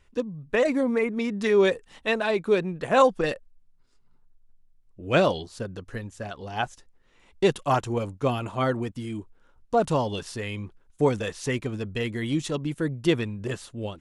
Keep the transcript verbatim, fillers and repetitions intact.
The beggar made me do it, and I couldn't help it." "Well," said the prince at last, "it ought to have gone hard with you, but all the same, for the sake of the beggar you shall be forgiven this once."